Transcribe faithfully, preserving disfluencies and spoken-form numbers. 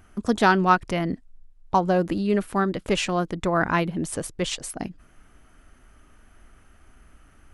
Uncle John walked in, although the uniformed official at the door eyed him suspiciously.